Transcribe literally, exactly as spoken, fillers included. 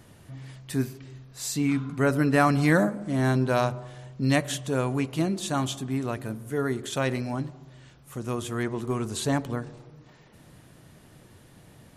To see brethren down here, and uh, next uh, weekend sounds to be like a very exciting one for those who are able to go to the sampler.